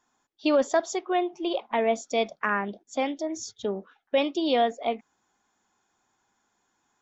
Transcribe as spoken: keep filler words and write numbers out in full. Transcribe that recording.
He was subsequently arrested and sentenced to twenty years exile.